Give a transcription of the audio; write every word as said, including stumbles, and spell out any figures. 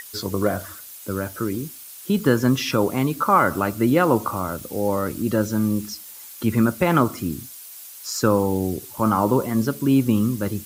so the ref, the referee, he doesn't show any card, like the yellow card, or he doesn't give him a penalty. So Ronaldo ends up leaving, but he